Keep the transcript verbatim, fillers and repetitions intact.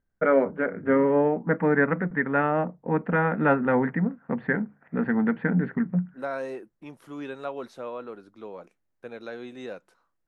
Pero yo, yo- ¿me podría repetir la otra, la, la última opción? La segunda opción, disculpa. La de influir en la bolsa de valores global, tener la habilidad.